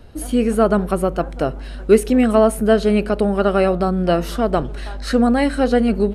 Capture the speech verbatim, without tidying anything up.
сегіз адам қаза тапты. Өскемен қаласында және Катонқарағай ауданында үш адам, Шемонаиха және